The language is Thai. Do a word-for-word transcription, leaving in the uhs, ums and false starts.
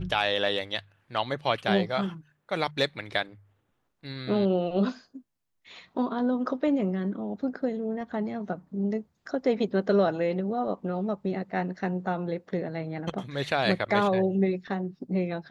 ใจอะไรอย่างเงี้ยน้องไม่พอใจก็โอ้ค่ะก็รับเล็บเหมือนกันอืมโอ้อ๋ออารมณ์เขาเป็นอย่างนั้นอ๋อเพิ่งเคยรู้นะคะเนี่ยแบบนึกเข้าใจผิดมาตลอดเลยนึกว่าแบบน้องแบบมีอาการคันตามเล็บหรืออะไรเงี้ยแล้วแบบไม่ใช่มาเกาครับไม่ใช่ มีคันอย่างเงี้ย